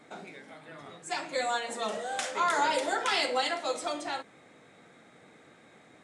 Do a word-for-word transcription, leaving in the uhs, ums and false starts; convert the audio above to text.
South Carolina as well. All right, where are my Atlanta folks? Hometown.